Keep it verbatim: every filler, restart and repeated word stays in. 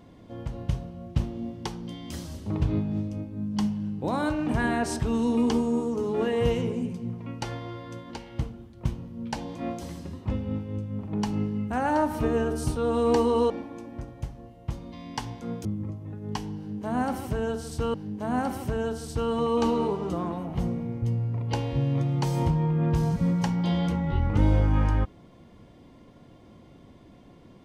One high school away, I felt so, I felt so, I felt so alone.